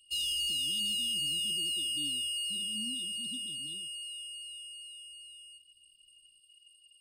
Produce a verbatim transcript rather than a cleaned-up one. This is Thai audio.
แต่ว่านี่ก็ถือว่าเป็นปกติดีใครจะไปรู้ล่ะว่าเขาคิดแบบนั้น